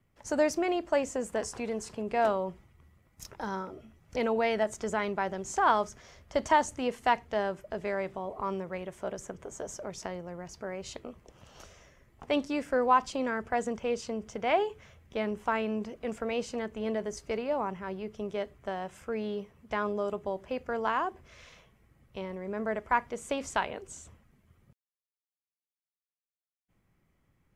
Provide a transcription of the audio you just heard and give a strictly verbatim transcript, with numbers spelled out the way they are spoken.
So there's many places that students can go um, in a way that's designed by themselves to test the effect of a variable on the rate of photosynthesis or cellular respiration. Thank you for watching our presentation today. Again, find information at the end of this video on how you can get the free downloadable paper lab. And remember to practice safe science.